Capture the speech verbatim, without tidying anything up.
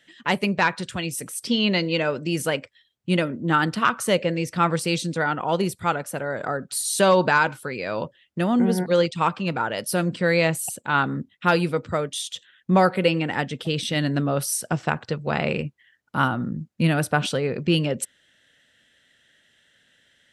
I think back to twenty sixteen and, you know, these like, you know, non-toxic and these conversations around all these products that are, are so bad for you. No one was mm-hmm. really talking about it. So I'm curious um, how you've approached marketing and education in the most effective way, um, you know, especially being it's